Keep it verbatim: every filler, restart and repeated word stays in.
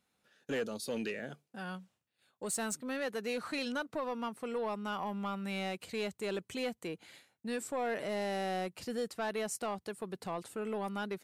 redan som det är. Ja. Och sen ska man veta att det är skillnad på vad man får låna om man är kreti eller pleti. Nu får eh, kreditvärdiga stater få betalt för att låna. Det